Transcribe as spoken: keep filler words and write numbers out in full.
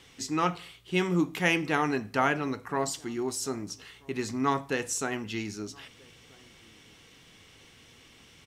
It's not him who came down and died on the cross for your sins. It is not that same Jesus.